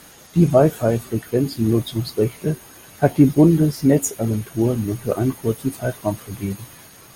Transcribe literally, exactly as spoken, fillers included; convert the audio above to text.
Die Wi-Fi-Frequenzennutzungsrechte hat die Bundesnetzagentur nur für einen kurzen Zeitraum vergeben.